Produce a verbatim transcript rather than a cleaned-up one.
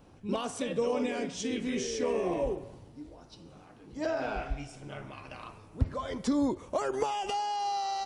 Macedonian T V show. You watching that? Yeah. Armada. We're going to Armada.